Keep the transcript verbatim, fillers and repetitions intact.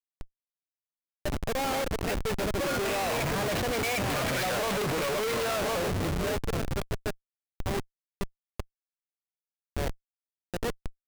علشان ايه الامراض الجلديه